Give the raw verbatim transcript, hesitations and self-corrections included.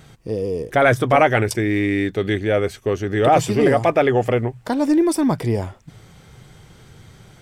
Ε, Καλά, εσύ το παράκανες το δύο χιλιάδες είκοσι δύο. Α, σου έλεγα πάτα λίγο φρένο. Καλά, δεν ήμασταν μακριά.